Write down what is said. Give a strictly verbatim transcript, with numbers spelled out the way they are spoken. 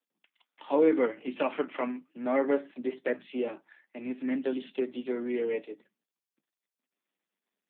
However, he suffered from nervous dyspepsia and his mental state deteriorated.